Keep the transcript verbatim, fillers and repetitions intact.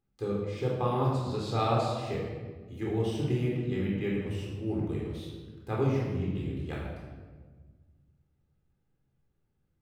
تہٕ شےٚ پانژھ زٕ ساس شےٚ یہِ اوس سُہ ڈیٹ ییٚمہِ ڈیٹہٕ بہٕ سکوٗل گٔیوس تَوے چھُ مےٚ یہِ ڈیٹ یاد۔